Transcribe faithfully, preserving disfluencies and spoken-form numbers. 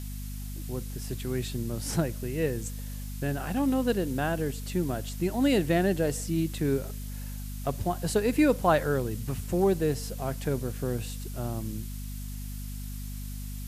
what the situation most likely is, then I don't know that it matters too much. The only advantage I see to apply, so if you apply early, before this October first um,